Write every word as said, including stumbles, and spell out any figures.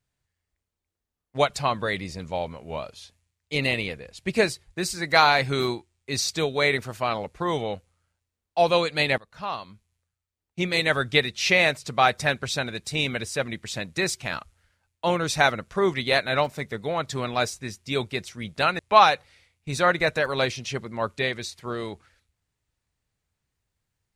what Tom Brady's involvement was in any of this. Because this is a guy who is still waiting for final approval. Although it may never come, he may never get a chance to buy ten percent of the team at a seventy percent discount. Owners haven't approved it yet, and I don't think they're going to unless this deal gets redone. But he's already got that relationship with Mark Davis through